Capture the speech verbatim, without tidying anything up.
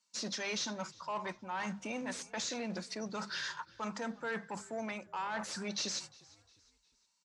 situation of COVID nineteen, especially in the field of contemporary performing arts, which is